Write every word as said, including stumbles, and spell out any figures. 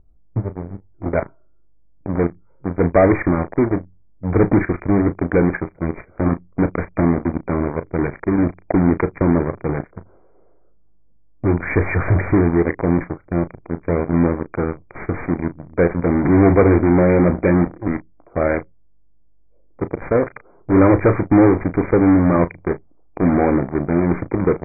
Да. Забавиш малко и да дръпнеш устрани, да погледнеш устрани, че са непрестанна дигитална въртележка или комуникационна въртележка. шест-осем хиляди рекламни съобщения получава мозъка с или без да не обърне внимание на ден и това е потресаващо. Голяма част от мозъците, особено малките, по мое наблюдение, не са подготвени.